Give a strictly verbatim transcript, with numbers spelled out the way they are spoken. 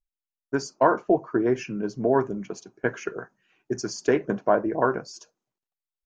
This artful creation is more than just a picture, it's a statement by the artist.